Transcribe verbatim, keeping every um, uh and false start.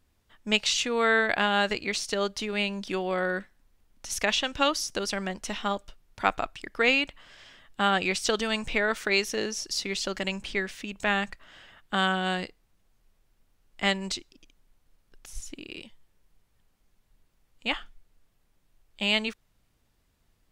Make sure uh, that you're still doing your discussion posts. Those are meant to help prop up your grade. Uh, you're still doing paraphrases, so you're still getting peer feedback. Uh, and let's see. Yeah. And you've